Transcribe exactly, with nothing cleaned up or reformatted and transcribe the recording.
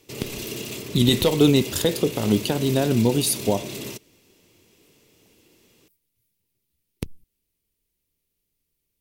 Il est ordonné prêtre par le cardinal Maurice Roy.